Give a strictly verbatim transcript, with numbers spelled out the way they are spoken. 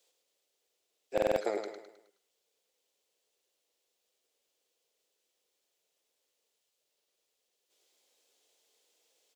Evet kanka.